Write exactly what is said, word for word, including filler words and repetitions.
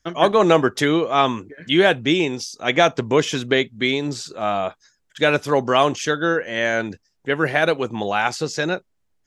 I'll go number two. Um, okay. You had beans. I got the Bush's baked beans. Uh, you got to throw brown sugar, and have you ever had it with molasses in it?